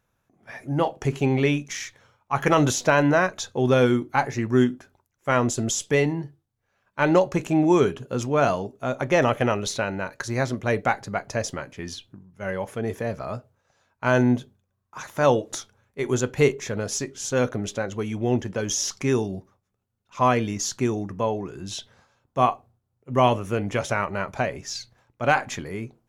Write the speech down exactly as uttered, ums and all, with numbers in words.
not picking Leach. I can understand that, although actually Root found some spin. And not picking Wood as well. Uh, again, I can understand that because he hasn't played back-to-back test matches very often, if ever. And I felt it was a pitch and a circumstance where you wanted those skill, highly skilled bowlers, but rather than just out-and-out pace. But actually,